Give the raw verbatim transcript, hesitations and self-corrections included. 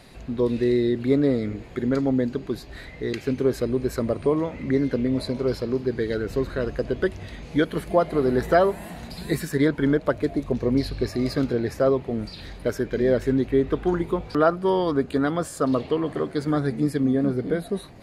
donde viene en primer momento pues el Centro de Salud de San Bartolo, viene también un Centro de Salud de Vega del Sol, Zacatepec y otros cuatro del Estado. Ese sería el primer paquete y compromiso que se hizo entre el Estado con la Secretaría de Hacienda y Crédito Público. Hablando de que nada más San Bartolo creo que es más de quince millones de pesos.